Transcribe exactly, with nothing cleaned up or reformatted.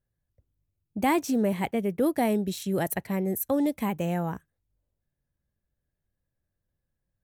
Daji mai haɗe da dogayen bishiyu a tsakanin tsaunuka da yawa.